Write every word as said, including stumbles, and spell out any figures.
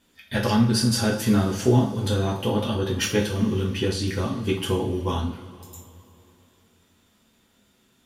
Er drang bis ins Halbfinale vor, unterlag dort aber dem späteren Olympiasieger Viktor Uban.